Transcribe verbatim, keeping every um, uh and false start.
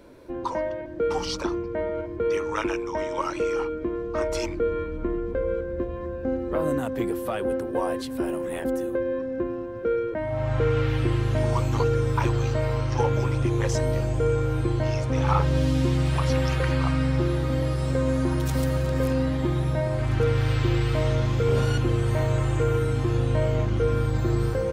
Cut. Pushed out. They rather know you are here. And him. Rather not pick a fight with the Watch if I don't have to. You will not. I will. You are only the messenger. He is the heart. You must keep him up.